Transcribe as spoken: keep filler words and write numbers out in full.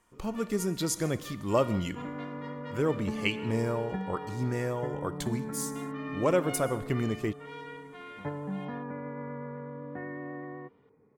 The public isn't just gonna keep loving you. There'll be hate mail or email or tweets, whatever type of communication.